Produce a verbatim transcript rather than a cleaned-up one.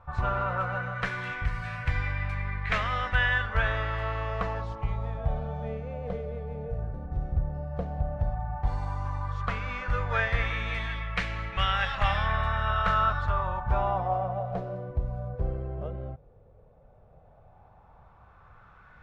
touch. Come and rescue me. Steal away my heart, oh God.